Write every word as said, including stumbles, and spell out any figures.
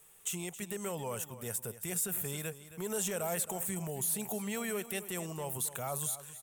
Boletim epidemiológico desta terça-feira, Minas Gerais confirmou cinco mil e oitenta e um novos casos